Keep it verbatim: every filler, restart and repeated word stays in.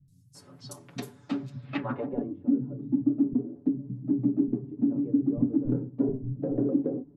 Like a game show host. I'll get a job as a